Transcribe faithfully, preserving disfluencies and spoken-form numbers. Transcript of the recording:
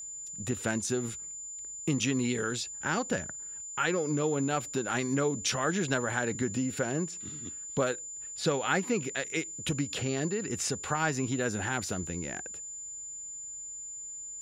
defensive engineers out there. I don't know enough that I know Chargers never had a good defense, but so I think it, to be candid, it's surprising he doesn't have something yet.